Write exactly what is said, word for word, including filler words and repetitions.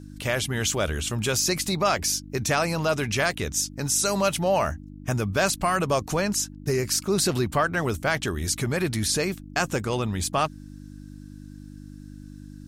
Cashmere sweaters from just sixty bucks, Italian leather jackets, and so much more. And the best part about Quince, they exclusively partner with factories committed to safe, ethical, and responsible.